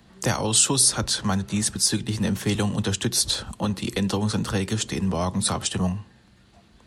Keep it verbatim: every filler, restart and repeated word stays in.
Der Ausschuss hat meine diesbezüglichen Empfehlungen unterstützt und die Änderungsanträge stehen morgen zur Abstimmung.